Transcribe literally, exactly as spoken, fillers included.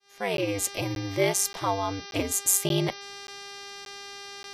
phrase in this poem is seen